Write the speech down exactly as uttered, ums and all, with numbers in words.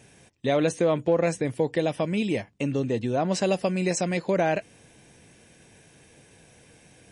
Le habla Esteban Porras de Enfoque a la Familia, en donde ayudamos a las familias a mejorar